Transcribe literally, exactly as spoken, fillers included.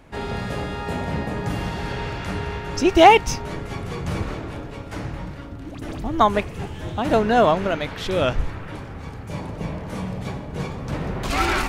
Is he dead? I'm not make. I don't know. I'm gonna make sure.